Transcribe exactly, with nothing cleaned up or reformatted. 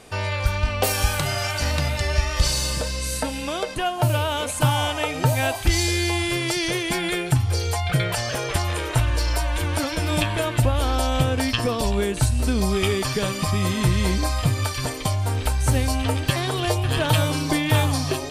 Ganti